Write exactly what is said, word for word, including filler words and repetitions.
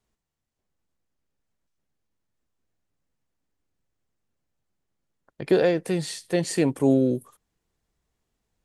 Aquilo é, tens, tens sempre o,